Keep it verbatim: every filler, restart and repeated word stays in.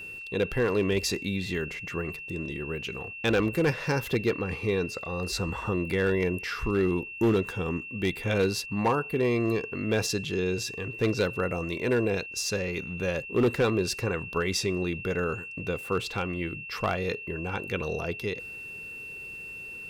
It apparently makes it easier to drink than the original. And I'm going to have to get my hands on some Hungarian True Unicum because marketing messages and things I've read on the internet say that Unicum is kind of bracingly bitter. The first time you try it, you're not going to like it.